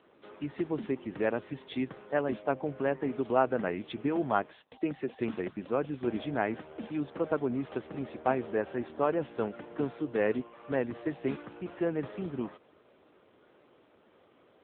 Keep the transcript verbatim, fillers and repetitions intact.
E se você quiser assistir, ela está completa e dublada na H B O Max, tem sessenta episódios originais, e os protagonistas principais dessa história são Kansu Deri, Melly Sesen e Kanner Sindru.